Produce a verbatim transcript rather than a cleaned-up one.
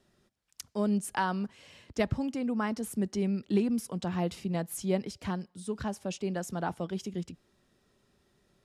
Und ähm, der Punkt, den du meintest mit dem Lebensunterhalt finanzieren, ich kann so krass verstehen, dass man davor richtig, richtig